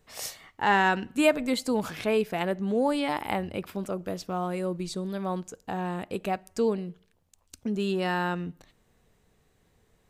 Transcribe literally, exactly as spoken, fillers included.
Um, die heb ik dus toen gegeven. En het mooie, en ik vond het ook best wel heel bijzonder, want uh, ik heb toen die... Um,